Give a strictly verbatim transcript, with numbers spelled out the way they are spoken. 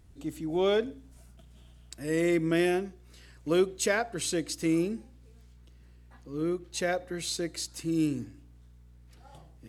If you would. Amen. Luke chapter sixteen. Luke chapter sixteen.